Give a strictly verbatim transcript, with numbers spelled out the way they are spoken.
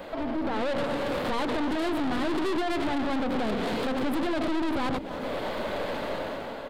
With the diet, diet compliance might be there at one point of time, but physical activity is